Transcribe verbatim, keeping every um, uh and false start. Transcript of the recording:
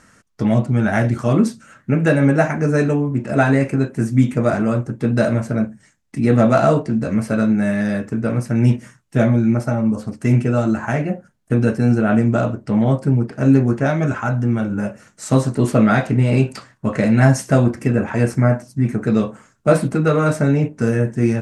الطماطم العادي خالص. نبدأ نعمل لها حاجة زي اللي هو بيتقال عليها كده التسبيكة بقى، اللي هو انت بتبدأ مثلا تجيبها بقى، وتبدأ مثلا آه، تبدأ مثلا ايه، تعمل مثلا بصلتين كده ولا حاجة، تبدأ تنزل عليهم بقى بالطماطم وتقلب وتعمل لحد ما الصلصة توصل معاك ان هي ايه، وكأنها استوت كده، بحاجة اسمها تسبيكة كده. بس بتبدأ بقى مثلا ايه ت- ت-